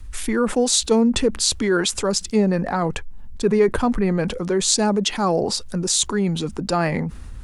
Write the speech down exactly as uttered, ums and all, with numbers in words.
fearful stone-tipped spears thrust in and out, to the accompaniment of their savage howls and the screams of the dying.